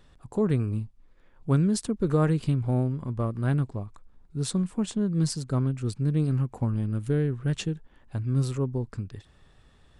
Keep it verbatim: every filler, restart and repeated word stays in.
Accordingly, when Mister Peggotty came home about nine o'clock, this unfortunate Missus Gummidge was knitting in her corner in a very wretched and miserable condition.